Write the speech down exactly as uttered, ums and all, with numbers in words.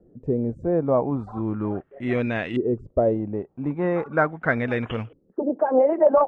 thengiselwa uZulu iyona iexpire like la kukhangela ini khona ukukhangelile lo